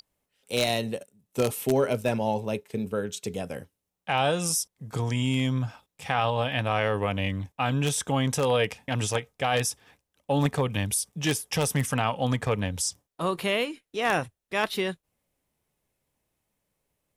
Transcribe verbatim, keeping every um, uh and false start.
And the four of them all like converge together. As Gleam, Kala, and I are running, I'm just going to like, I'm just like, guys, only code names. Just trust me for now, only code names. Okay, yeah, gotcha.